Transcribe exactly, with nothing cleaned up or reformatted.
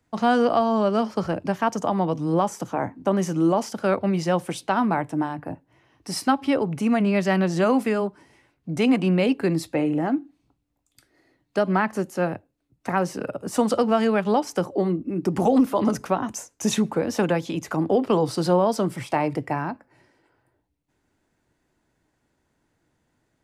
Dan gaat het allemaal wat lastiger. Dan gaat het allemaal wat lastiger. Dan is het lastiger om jezelf verstaanbaar te maken. Dus snap je, op die manier zijn er zoveel dingen die mee kunnen spelen. Dat maakt het uh, trouwens uh, soms ook wel heel erg lastig om de bron van het kwaad te zoeken, zodat je iets kan oplossen, zoals een verstijfde kaak.